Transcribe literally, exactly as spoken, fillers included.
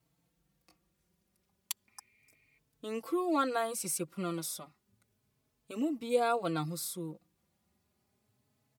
Nkuruwa nan sisi pono no so. Emu biara wɔ n'ahosuo.